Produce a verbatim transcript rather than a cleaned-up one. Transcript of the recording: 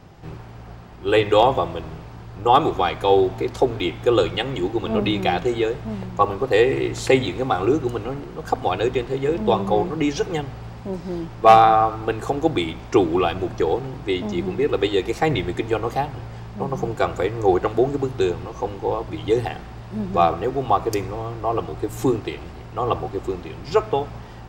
lên đó và mình nói một vài câu, cái thông điệp, cái lời nhắn nhủ của mình ừ. nó đi cả thế giới. ừ. Và mình có thể xây dựng cái mạng lưới của mình nó, nó khắp mọi nơi trên thế giới, ừ. toàn cầu, nó đi rất nhanh. ừ. Và mình không có bị trụ lại một chỗ nữa. Vì ừ. chị cũng biết là bây giờ cái khái niệm về kinh doanh nó khác. Nó, nó không cần phải ngồi trong bốn cái bức tường, nó không có bị giới hạn. ừ. Và nếu có marketing, nó, nó là một cái phương tiện, nó là một cái phương tiện rất tốt